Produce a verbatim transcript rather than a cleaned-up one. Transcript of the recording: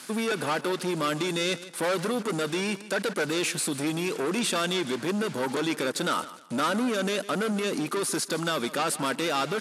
ઘાટોથી માંડીને ફળદ્રુપ નદી તટ પ્રદેશ સુધીની ઓડિશાની વિભિન્ન ભૌગોલિક રચના નાની અને અનન્ય ઇકોસિસ્ટમના વિકાસ માટે આદર્શ